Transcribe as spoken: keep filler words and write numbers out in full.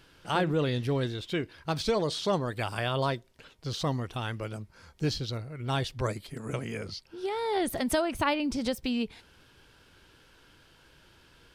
I really enjoy this too. I'm still a summer guy. I like the summertime, but um, this is a nice break. It really is. Yes, and so exciting to just be